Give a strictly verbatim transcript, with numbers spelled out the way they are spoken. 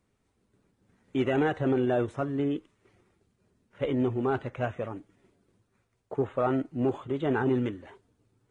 إذا مات من لا يصلي فإنه مات كافرا كفرا مخرجا عن الملة.